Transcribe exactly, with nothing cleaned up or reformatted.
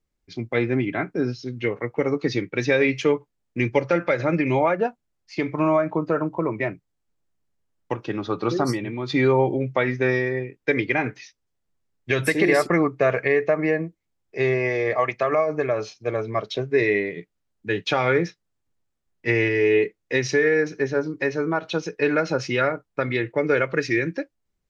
es un país de migrantes. Es- Yo recuerdo que siempre se ha dicho, no importa el país a donde uno vaya, siempre uno va a encontrar un colombiano, porque nosotros Sí, también sí, hemos sido un país de, de migrantes. Yo te sí, quería sí, preguntar eh, también, eh, ahorita hablabas de las, de las marchas de, de Chávez, eh, ese- esas, esas marchas él las hacía también cuando era presidente.